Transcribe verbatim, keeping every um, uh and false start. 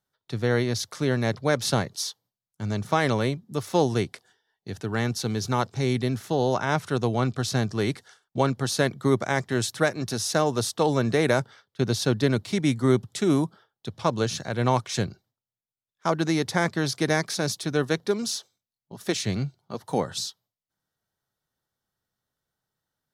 to various ClearNet websites. And then finally, the full leak. If the ransom is not paid in full after the one percent leak, one percent Group actors threaten to sell the stolen data to the Sodinokibi Group too to publish at an auction. How do the attackers get access to their victims? Well, phishing, of course.